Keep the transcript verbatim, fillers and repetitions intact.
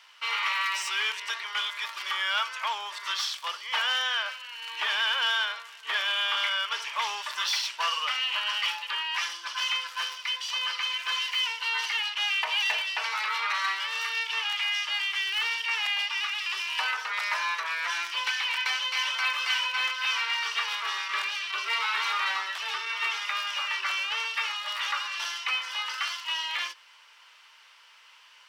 صيفتك ملكتني يا متحوفة الشفر يا يا يا متحوفة الشفر